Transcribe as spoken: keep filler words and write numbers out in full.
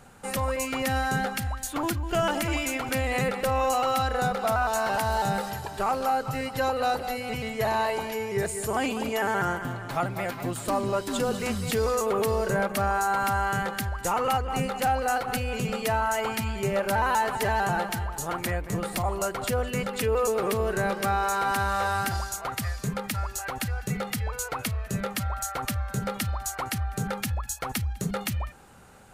सोइया सुतही में डरबा जल्दी जल्दी आई सोइया घर में घुसल चोली चोरबा जल्दी जल्दी आई राजा घर में घुसल चोली चोरबा